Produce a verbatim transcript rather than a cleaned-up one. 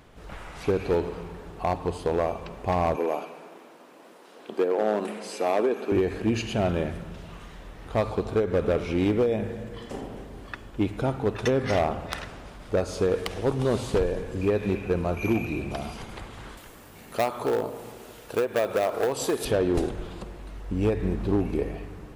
svetog apostola Pavla, gdje on savjetuje hrišćane kako treba da žive i kako treba da se odnose jedni prema drugima, kako treba da osjećaju jedni druge,